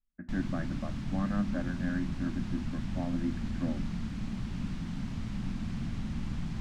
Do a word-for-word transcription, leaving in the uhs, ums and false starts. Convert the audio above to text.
monitored by the Botswana Veterinary Services for quality control.